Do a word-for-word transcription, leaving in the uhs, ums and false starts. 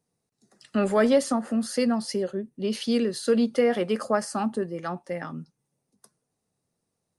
On voyait s'enfoncer dans ces rues les files solitaires et décroissantes des lanternes.